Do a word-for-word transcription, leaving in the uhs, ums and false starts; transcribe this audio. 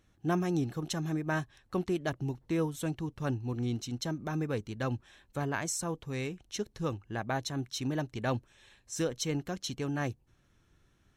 Năm hai nghìn không trăm hai mươi ba, công ty đặt mục tiêu doanh thu thuần một nghìn chín trăm ba mươi bảy tỷ đồng và lãi sau thuế trước thưởng là ba trăm chín mươi lăm tỷ đồng. Dựa trên các chỉ tiêu này,